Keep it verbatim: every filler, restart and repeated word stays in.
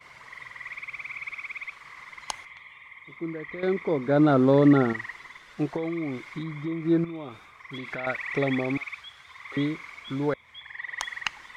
Ukunda kenko gana lona nkongu igengenua lika klamama ti lue.